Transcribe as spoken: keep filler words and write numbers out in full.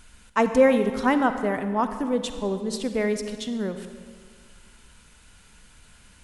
I dare you to climb up there and walk the ridgepole of Mister Barry's kitchen roof.